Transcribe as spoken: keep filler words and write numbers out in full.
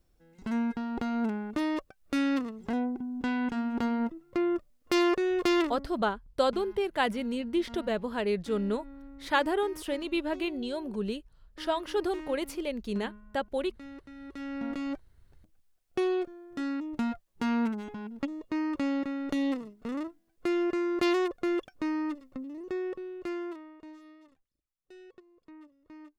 অথবা তদন্তের কাজে নির্দিষ্ট ব্যবহারের জন্য সাধারণ শ্রেণীবিভাগের নিয়মগুলি সংশোধন করেছিলেন কিনা তা পরীক্ষা